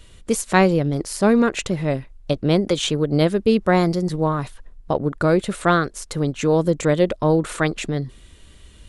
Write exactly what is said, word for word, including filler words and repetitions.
This failure meant so much to her. It meant that she would never be Brandon's wife, but would go to France to endure the dreaded old Frenchman.